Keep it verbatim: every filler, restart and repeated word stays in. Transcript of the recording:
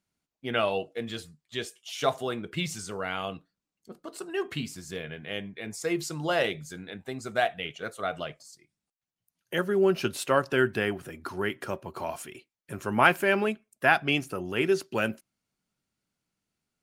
you know, and just just shuffling the pieces around. Let's put some new pieces in and and and save some legs and, and things of that nature. That's what I'd like to see. Everyone should start their day with a great cup of coffee. And for my family, that means the latest blend